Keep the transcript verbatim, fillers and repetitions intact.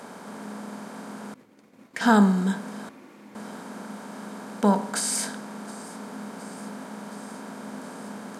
come, box,